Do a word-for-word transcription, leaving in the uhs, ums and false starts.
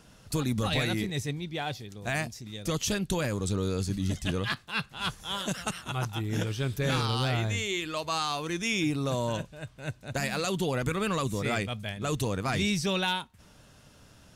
tuo libro. No, poi alla fine se mi piace lo eh? consiglierò. Ti ho cento euro se, lo, se dici il titolo. Ma dillo, cento euro, dai, dai. Dillo Pauri, dillo. Dai, all'autore, perlomeno l'autore, sì, vai. Va bene. L'autore, vai. L'isola